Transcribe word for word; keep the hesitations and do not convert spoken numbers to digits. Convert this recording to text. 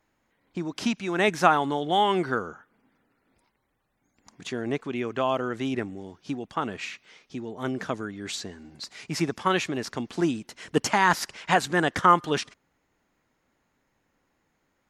He will keep you in exile no longer. But your iniquity, O daughter of Edom, will he will punish. He will uncover your sins. You see, the punishment is complete. The task has been accomplished.